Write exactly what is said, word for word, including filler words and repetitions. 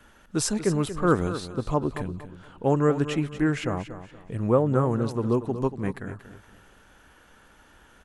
The second was Purvis, the publican, owner of the chief beer shop, and well known as the local bookmaker.